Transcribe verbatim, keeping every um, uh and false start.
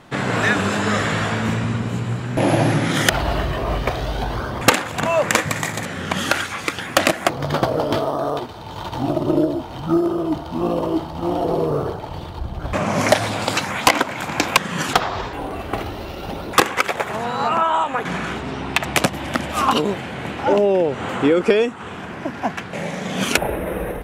Oh, you okay?